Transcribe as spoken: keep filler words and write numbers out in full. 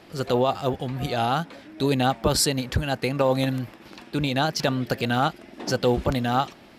zatawa om hi a tuina percent ni thungna teng dongin tunina chidam takina zato panina